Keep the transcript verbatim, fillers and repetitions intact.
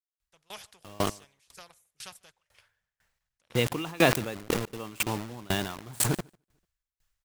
طب رحت وخلاص يعني مش هتعرف مش هتعرف تاكل. هي كل حاجة هتبقى هتبقى مش مضمونة يعني عامة.